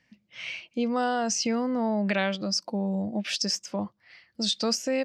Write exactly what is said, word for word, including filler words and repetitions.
Има силно гражданско общество. Защо се